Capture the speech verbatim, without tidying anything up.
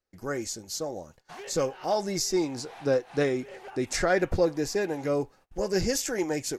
grace and so on. So all these things that they they try to plug this in and go, well, the history makes it